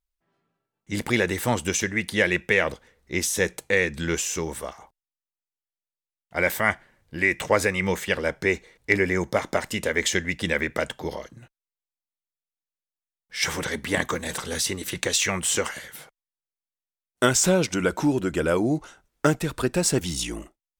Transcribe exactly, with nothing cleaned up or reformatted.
Il prit la défense de celui qui allait perdre, et cette aide le sauva. À la fin, les trois animaux firent la paix, et le léopard partit avec celui qui n'avait pas de couronne. Je voudrais bien connaître la signification de ce rêve. Un sage de la cour de Galaor interpréta sa vision.